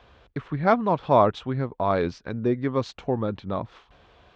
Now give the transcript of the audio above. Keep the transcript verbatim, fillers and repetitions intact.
If we have not hearts, we have eyes, and they give us torment enough.